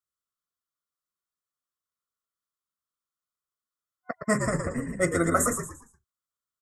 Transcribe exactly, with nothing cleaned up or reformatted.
Es que lo que pasa es